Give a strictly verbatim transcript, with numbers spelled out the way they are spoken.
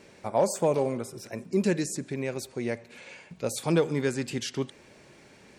Herausforderung. Das ist ein interdisziplinäres Projekt, das von der Universität Stuttgart